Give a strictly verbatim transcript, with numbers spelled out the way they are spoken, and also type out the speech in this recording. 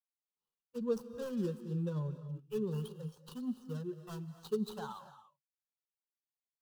It was previously known in English as Chinsian and Chinchou.